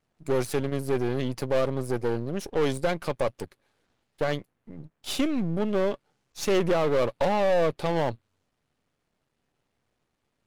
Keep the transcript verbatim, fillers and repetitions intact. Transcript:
Görselimiz zedelenir, itibarımız zedelenirmiş. O yüzden kapattık. Yani kim bunu şey diye algılar? Aa tamam.